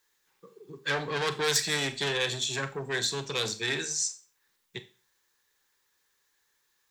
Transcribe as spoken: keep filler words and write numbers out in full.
É uma coisa que, que a gente já conversou outras vezes.